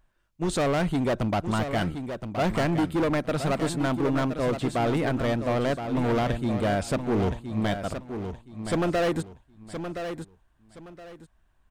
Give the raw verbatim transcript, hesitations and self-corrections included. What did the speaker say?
musola hingga tempat musola makan. Hingga tempat Bahkan makan. Di kilometer seratus enam puluh enam tol Cipali antrean toilet mengular hingga sepuluh meter. Sementara itu sementara itu sementara itu